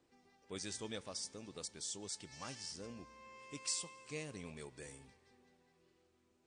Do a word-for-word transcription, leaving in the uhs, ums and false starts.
pois estou me afastando das pessoas que mais amo e que só querem o meu bem.